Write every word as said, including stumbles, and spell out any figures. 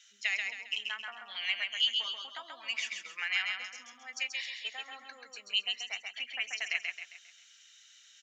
যাই হোক এই গানটা আমার মনে নেই, বাট এই গল্পটাও অনেক সুন্দর। মানে আমার কাছে মনে হয় যে এটার মধ্যে ওই যে মেয়েটার স্যাক্রিফাইসটা দেখা